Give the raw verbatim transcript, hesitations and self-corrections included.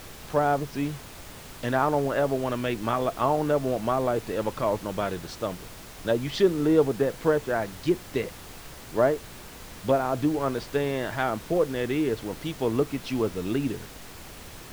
privacy, and I don't ever want to make my I don't ever want my life to ever cause nobody to stumble. Now, you shouldn't live with that pressure. I get that, right? But I do understand how important that is when people look at you as a leader.